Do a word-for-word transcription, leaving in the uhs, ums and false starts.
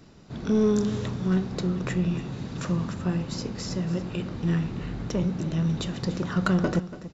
Mm, one, two, three, four, five, six, seven, eight, nine, ten, eleven, twelve, thirteen. How come?